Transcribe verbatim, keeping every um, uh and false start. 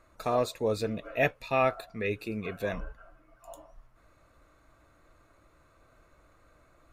cast was an epoch-making event.